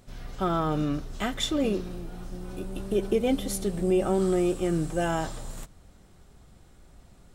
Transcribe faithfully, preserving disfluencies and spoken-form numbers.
Um, actually, it, it interested me only in that